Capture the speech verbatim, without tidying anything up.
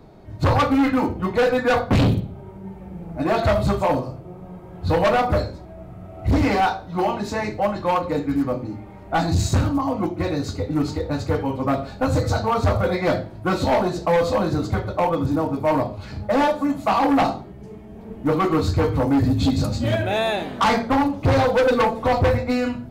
So what do you do? You get in there, and here comes the Father. So what happened? Here, you only say, only God can deliver me. And somehow you get escape, you escape, escape out of that. That's exactly what's happening here. The soul is, our soul is escaped out of the sin of the fowler. Every fowler, you're going to escape from it in Jesus' name. Amen. I don't care whether you've gotten in